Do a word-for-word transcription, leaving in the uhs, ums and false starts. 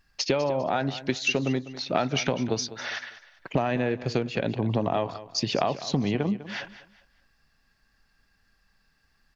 Ja, eigentlich bist du schon damit einverstanden, dass kleine persönliche Änderungen dann auch sich aufsummieren.